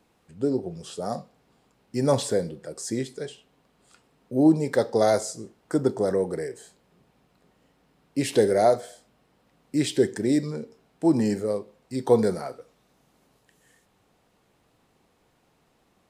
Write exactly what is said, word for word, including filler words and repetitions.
de locomoção e não sendo taxistas, única classe que declarou greve. Isto é grave, isto é crime punível e condenável.